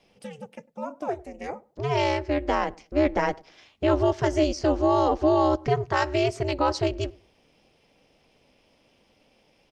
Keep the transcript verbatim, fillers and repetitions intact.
do que plantou, entendeu? É, verdade, verdade. Eu vou fazer isso, eu vou, vou tentar ver esse negócio aí de